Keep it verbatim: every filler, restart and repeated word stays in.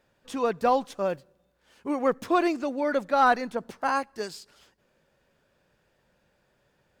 to adulthood. We're putting the Word of God into practice.